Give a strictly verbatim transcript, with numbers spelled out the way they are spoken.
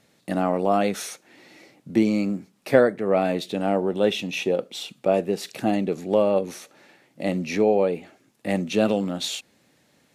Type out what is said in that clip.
in our life being characterized in our relationships by this kind of love and joy and gentleness.